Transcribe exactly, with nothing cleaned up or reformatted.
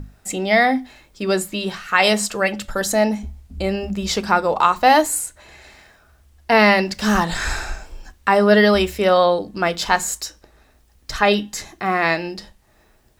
Senior, he was the highest ranked person in the Chicago office. And God, I literally feel my chest tight, and